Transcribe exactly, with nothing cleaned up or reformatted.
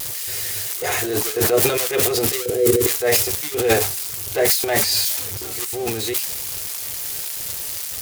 ja, dat, dat nummer representeert eigenlijk het echte pure Tex-Mex gevoel muziek.